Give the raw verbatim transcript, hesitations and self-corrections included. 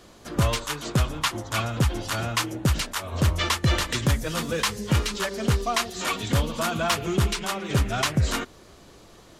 Boss is coming from time to time. Uh-huh. He's making a list, checking the files. He's gonna find out who's naughty and nice.